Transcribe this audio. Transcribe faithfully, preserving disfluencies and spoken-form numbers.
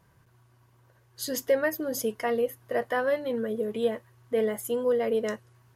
Sus temas musicales trataban en mayoría de la singularidad.